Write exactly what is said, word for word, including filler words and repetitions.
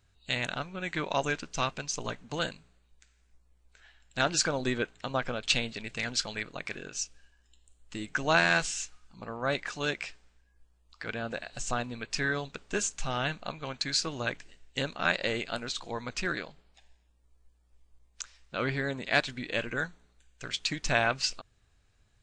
And I'm going to go all the way to the top and select blend. Now I'm just going to leave it, I'm not going to change anything, I'm just going to leave it like it is. The glass, I'm going to right click, go down to assign new material, but this time I'm going to select M I A underscore material. Now over here in the attribute editor, there's two tabs.